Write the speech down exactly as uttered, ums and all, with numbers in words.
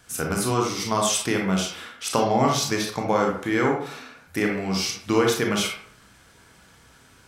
Mas hoje os nossos temas estão longe deste comboio europeu. Temos dois temas